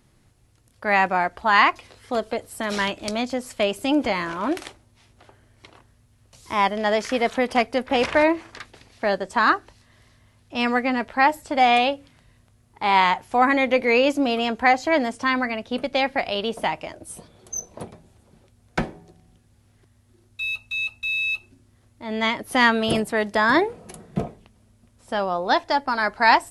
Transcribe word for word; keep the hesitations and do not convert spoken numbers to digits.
Grab our plaque, flip it so my image is facing down. Add another sheet of protective paper for the top. And we're going to press today at four hundred degrees, medium pressure, and this time we're going to keep it there for eighty seconds. And that sound means we're done. So we'll lift up on our press.